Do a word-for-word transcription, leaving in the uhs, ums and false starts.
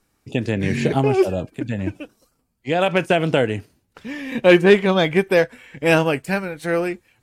Continue. I'm gonna shut up. Continue. You got up at seven thirty. I take him. I get there, and I'm like ten minutes early.